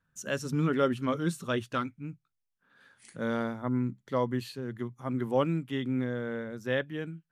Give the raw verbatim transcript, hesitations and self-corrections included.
Als erstes müssen wir, glaube ich, mal Österreich danken. Äh, haben, glaube ich, äh, ge haben gewonnen gegen, äh, Serbien.